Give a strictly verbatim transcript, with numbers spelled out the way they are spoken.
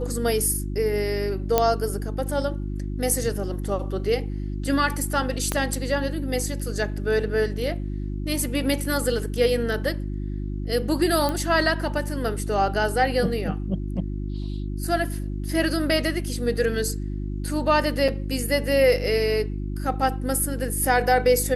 dokuz Mayıs e, doğalgazı kapatalım. Mesaj atalım toplu diye. Cumartesiden beri işten çıkacağım dedim ki mesaj atılacaktı böyle böyle diye. Neyse bir metin hazırladık, yayınladık. E, bugün olmuş, hala kapatılmamış, doğalgazlar yanıyor. Sonra Feridun Bey dedi ki müdürümüz, Tuğba dedi bizde de e, kapatmasını dedi Serdar Bey